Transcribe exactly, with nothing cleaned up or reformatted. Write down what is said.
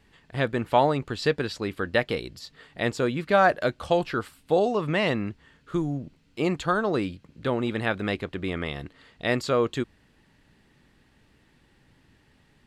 have been falling precipitously for decades. And so you've got a culture full of men who internally don't even have the makeup to be a man. And so to